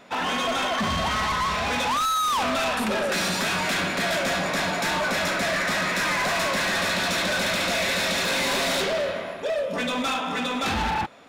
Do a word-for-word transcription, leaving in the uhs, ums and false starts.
Bring them out, bring them out.